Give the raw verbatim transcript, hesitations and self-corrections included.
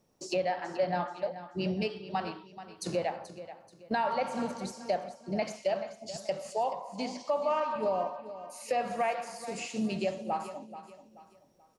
together and then now, you know, we make money together. Now let's move to step, the next step, step four, discover your favorite social media platform.